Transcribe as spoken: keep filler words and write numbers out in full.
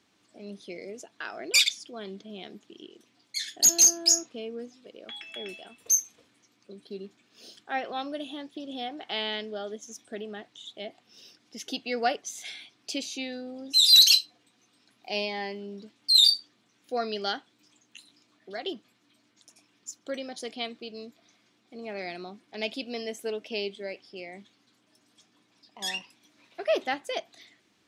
And here's our next one to hand feed. Uh, okay, where's the video? There we go. Little cutie. Alright, well, I'm going to hand feed him, and, well, this is pretty much it. Just keep your wipes, tissues, and formula ready. It's pretty much like hand feeding any other animal. And I keep him in this little cage right here. Uh, okay, that's it.